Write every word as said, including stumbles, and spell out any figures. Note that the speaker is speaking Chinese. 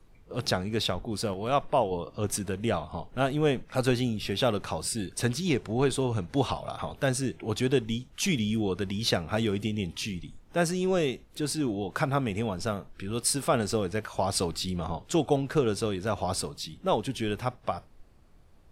我讲一个小故事，我要爆我儿子的料齁。那因为他最近学校的考试成绩也不会说很不好啦齁，但是我觉得离距离我的理想还有一点点距离。但是因为就是我看他每天晚上比如说吃饭的时候也在滑手机嘛齁，做功课的时候也在滑手机，那我就觉得他把